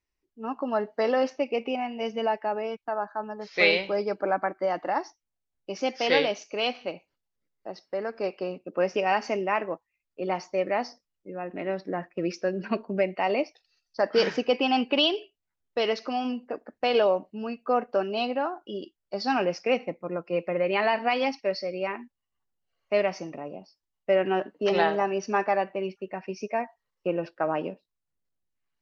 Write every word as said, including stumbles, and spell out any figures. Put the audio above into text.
¿no? Como el pelo este que tienen desde la cabeza bajándoles por el Sí, cuello, por la parte de atrás, ese pelo sí. les crece, o sea, es pelo que, que, que puedes llegar a ser largo. Y las cebras, yo al menos las que he visto en documentales, o sea, tie- sí que tienen crin, pero es como un c- pelo muy corto, negro, y eso no les crece, por lo que perderían las rayas, pero serían cebras sin rayas. Pero no tienen la Claro. misma característica física que los caballos.